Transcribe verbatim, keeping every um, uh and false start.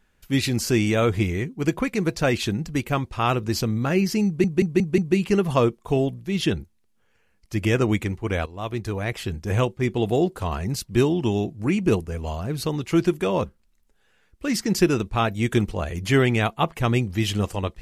Vision C E O here with a quick invitation to become part of this amazing big, big, big, big beacon of hope called Vision. Together we can put our love into action to help people of all kinds build or rebuild their lives on the truth of God. Please consider the part you can play during our upcoming Vision-a-thon.